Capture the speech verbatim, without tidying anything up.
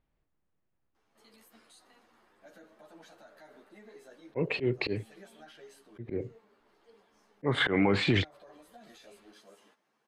Ok, ok. Ok. Non, parce que moi aussi, je